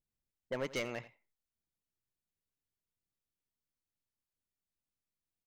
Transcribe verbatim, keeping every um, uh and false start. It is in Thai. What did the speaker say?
ยังไม่เจ๊งเลย